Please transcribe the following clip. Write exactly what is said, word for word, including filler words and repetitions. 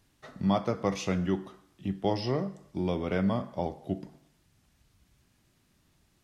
Mata per Sant Lluc i posa la verema al cup.